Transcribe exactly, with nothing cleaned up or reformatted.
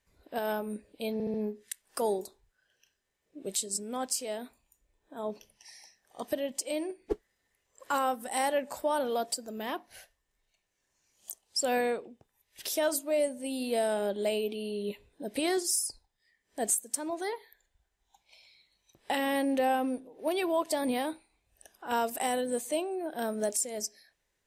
um, in gold, which is not here. I'll, I'll put it in. I've added quite a lot to the map. So here's where the uh, lady appears. That's the tunnel there. And um, when you walk down here, I've added a thing um, that says